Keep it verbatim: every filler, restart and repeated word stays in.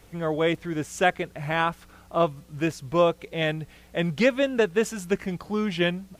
our way through the second half of this book, and and given that this is the conclusion